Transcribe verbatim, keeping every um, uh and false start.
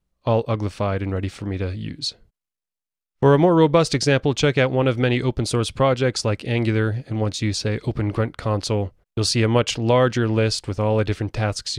all uglified and ready for me to use. For a more robust example, check out one of many open source projects like Angular, and once you say Open Grunt Console, you'll see a much larger list with all the different tasks